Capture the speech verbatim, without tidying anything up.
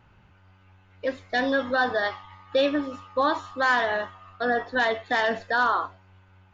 His younger brother, David, is a sportswriter for the Toronto Star.